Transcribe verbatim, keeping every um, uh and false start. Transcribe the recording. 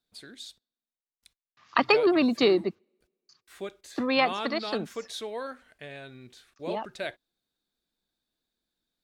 answers. I think we really do. The foot, three non, expeditions. Non-footsore and well yeah. protected.